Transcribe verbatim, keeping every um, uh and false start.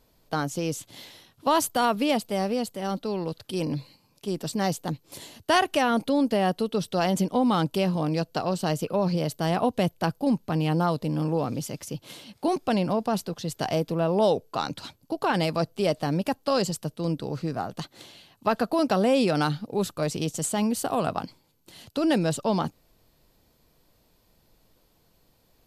siis vastaa viestejä. Viestejä on tullutkin. Kiitos näistä. Tärkeää on tuntea ja tutustua ensin omaan kehoon, jotta osaisi ohjeistaa ja opettaa kumppania nautinnon luomiseksi. Kumppanin opastuksista ei tule loukkaantua. Kukaan ei voi tietää, mikä toisesta tuntuu hyvältä, vaikka kuinka leijona uskoisi itse sängyssä olevan. Tunne myös omat